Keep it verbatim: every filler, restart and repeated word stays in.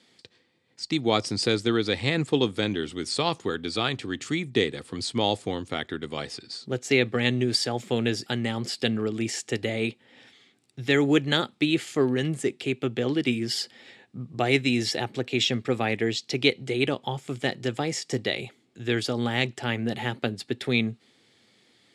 Steve Watson says there is a handful of vendors with software designed to retrieve data from small form factor devices. Let's say a brand new cell phone is announced and released today. There would not be forensic capabilities by these application providers to get data off of that device today. There's a lag time that happens between